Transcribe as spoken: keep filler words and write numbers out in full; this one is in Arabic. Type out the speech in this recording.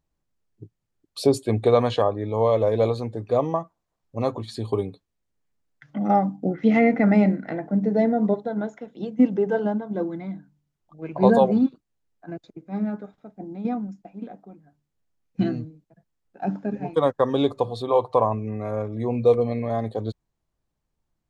سيستم كده ماشي عليه، اللي هو العيلة لازم تتجمع وناكل فسيخ ورنجة. اه، وفي حاجة كمان، انا كنت دايما بفضل ماسكة في ايدي البيضة اللي انا ملوناها، اه والبيضة طبعا. دي انا شايفاها تحفة فنية ومستحيل اكلها. مم. يعني اكتر حاجة. ممكن اكمل لك تفاصيل اكتر عن اليوم ده، بما انه يعني كان